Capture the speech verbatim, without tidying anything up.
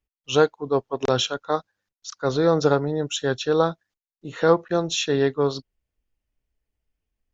rzekł do Podlasiaka, wskazując ramieniem przyjaciela i chełpiąc się jego